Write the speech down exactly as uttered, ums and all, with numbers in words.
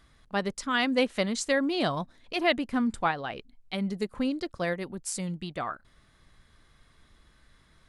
By the time they finished their meal, it had become twilight, and the queen declared it would soon be dark.